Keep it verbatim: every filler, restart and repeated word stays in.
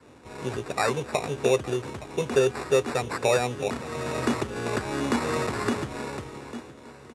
ist es eigenverantwortlich und selbstwirksam steuern soll.